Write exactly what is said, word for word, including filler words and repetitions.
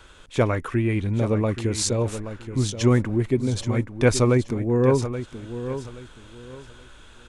Shall I create another like yourself, whose joint wickedness might desolate the world?